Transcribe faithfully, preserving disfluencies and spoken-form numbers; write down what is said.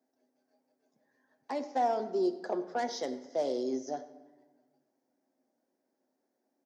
I found the compression phase